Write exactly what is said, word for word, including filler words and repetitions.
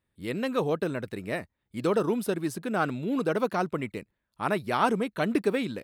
என்னங்க ஹோட்டல் நடத்துறீங்க? இதோட ரூம் சர்வீஸுக்கு நான் மூணு தடவ கால் பண்ணிட்டேன், ஆனா யாருமே கண்டுக்கவே இல்ல.